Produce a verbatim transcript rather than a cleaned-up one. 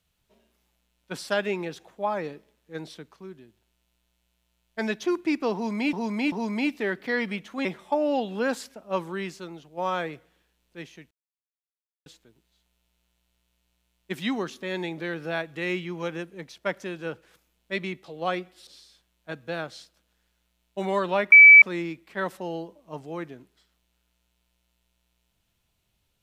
The setting is quiet and secluded. And the two people who meet, who meet, who meet there carry between a whole list of reasons why they should keep distance. If you were standing there that day, you would have expected a maybe polite at best, or more likely careful avoidance.